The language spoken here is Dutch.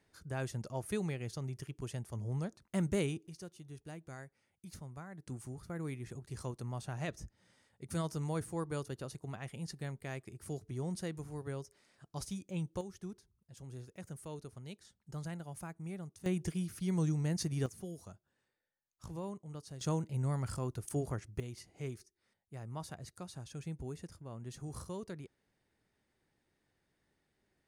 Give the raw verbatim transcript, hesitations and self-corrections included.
duizend al veel meer is dan die drie procent van honderd. En B, is dat je dus blijkbaar iets van waarde toevoegt, waardoor je dus ook die grote massa hebt. Ik vind altijd een mooi voorbeeld, weet je, als ik op mijn eigen Instagram kijk, ik volg Beyoncé bijvoorbeeld. Als die één post doet, en soms is het echt een foto van niks, dan zijn er al vaak meer dan twee, drie, vier miljoen mensen die dat volgen. Gewoon omdat zij zo'n enorme grote volgersbase heeft. Ja, massa is kassa, zo simpel is het gewoon. Dus hoe groter die